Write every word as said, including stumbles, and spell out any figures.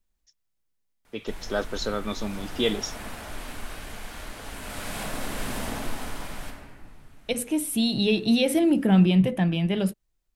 de que pues, las personas no son muy fieles. Es que sí, y, y es el microambiente también de los